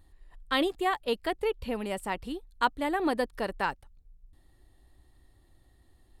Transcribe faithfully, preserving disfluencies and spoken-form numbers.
आणि त्या एकत्रित ठेवण्यासाठी आपल्याला मदत करतात.